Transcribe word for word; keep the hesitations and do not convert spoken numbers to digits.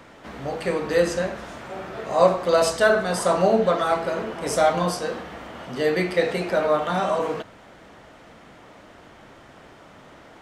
मुख्य उद्देश्य है और क्लस्टर में समूह बनाकर किसानों से जैविक खेती करवाना और